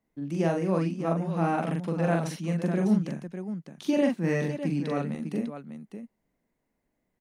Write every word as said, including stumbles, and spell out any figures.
El día de hoy vamos a responder a la siguiente pregunta. ¿Quieres ver espiritualmente?